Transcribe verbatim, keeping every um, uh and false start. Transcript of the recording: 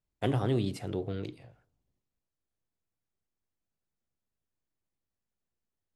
全长就一千多公里。